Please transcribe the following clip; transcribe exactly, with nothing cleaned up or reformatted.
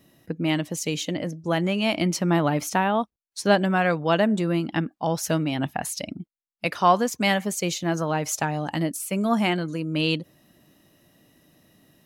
with manifestation is blending it into my lifestyle so that no matter what I'm doing, I'm also manifesting. I call this manifestation as a lifestyle, and it's single-handedly made